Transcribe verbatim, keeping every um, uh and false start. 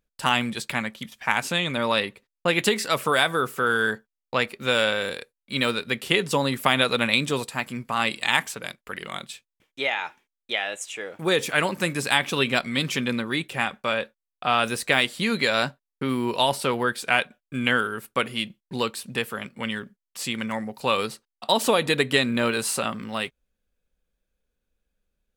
time just kind of keeps passing, and they're like, like it takes a forever for like the, you know, the, the kids only find out that an angel's attacking by accident, pretty much. Yeah, yeah, that's true. Which I don't think this actually got mentioned in the recap, but uh, this guy Hyuga, who also works at Nerve, but he looks different when you see him in normal clothes. Also, I did again notice some like